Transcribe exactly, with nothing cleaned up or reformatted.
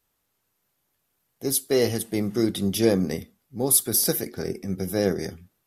This beer has been brewed in Germany, more specifically in Bavaria.